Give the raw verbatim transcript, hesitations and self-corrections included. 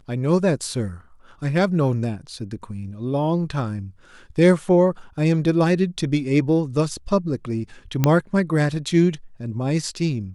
"I know that, sir. I have known that," said the Queen, "a long time. Therefore I am delighted to be able thus publicly to mark my gratitude and my esteem